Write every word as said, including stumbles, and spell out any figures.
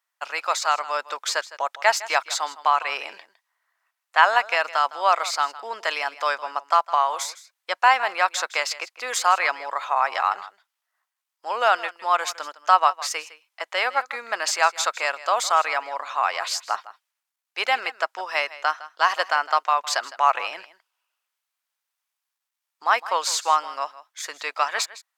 Rikosarvoitukset podcast-jakson pariin. Tällä kertaa vuorossa on kuuntelijan toivoma tapaus ja päivän jakso keskittyy sarjamurhaajaan. Mulle on nyt muodostunut tavaksi, että joka kymmenes jakso kertoo sarjamurhaajasta. Pidemmittä puheitta lähdetään tapauksen pariin. Michael Swango syntyi kahdeskymmenes